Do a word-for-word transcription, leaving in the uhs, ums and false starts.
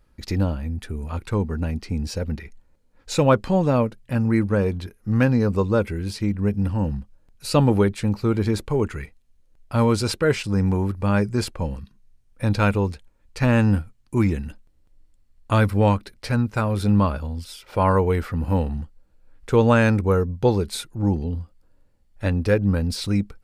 sixty-nine to October nineteen seventy. So I pulled out and reread many of the letters he'd written home, some of which included his poetry. I was especially moved by this poem, entitled Tan Uyen. I've walked ten thousand miles far away from home, to a land where bullets rule, and dead men sleep